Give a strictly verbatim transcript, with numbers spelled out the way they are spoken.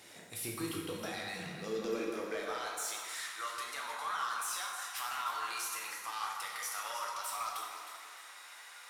E fin qui tutto bene, dove, dove è il problema? Anzi, lo attendiamo con ansia, farà un listening party anche stavolta, farà tutto.